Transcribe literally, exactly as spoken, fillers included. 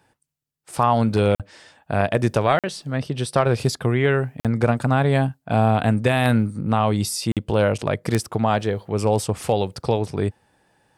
found uh, uh, Eddie Tavares when he just started his career in Gran Canaria. Uh, and then now you see players like Krist Komadze, who was also followed closely